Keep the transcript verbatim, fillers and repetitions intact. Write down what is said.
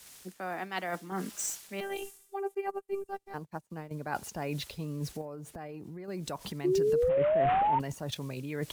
for a matter of months, really. One of the other things I found fascinating about Stage Kings was they really documented the process on their social media accounts.